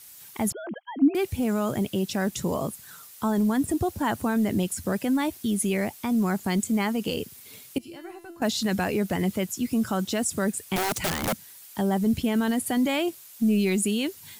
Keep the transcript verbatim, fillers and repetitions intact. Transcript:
as well as payroll and H R tools, all in one simple platform that makes work and life easier and more fun to navigate. If you ever have a question about your benefits, you can call JustWorks anytime. eleven p.m. on a Sunday, New Year's Eve,